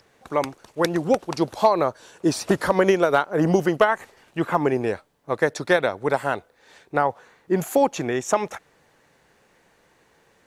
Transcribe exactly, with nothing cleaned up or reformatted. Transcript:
problem when you work with your partner is he coming in like that and he moving back, you coming in here, okay, together with a hand. Now, unfortunately, sometimes